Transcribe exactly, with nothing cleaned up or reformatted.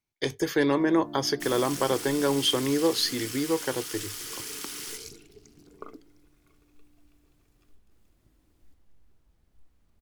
Este fenómeno hace que la lámpara tenga un sonido silbido característico.